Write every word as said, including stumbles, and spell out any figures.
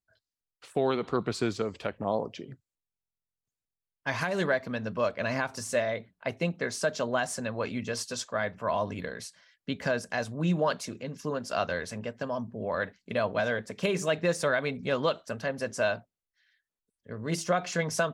for the purposes of technology. I highly recommend the book. And I have to say, I think there's such a lesson in what you just described for all leaders, because as we want to influence others and get them on board, you know, whether it's a case like this, or, I mean, you know, look, sometimes it's a restructuring something